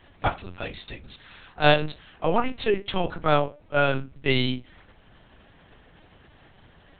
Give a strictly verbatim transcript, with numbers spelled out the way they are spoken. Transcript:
Battle of Hastings. And I wanted to talk about uh, the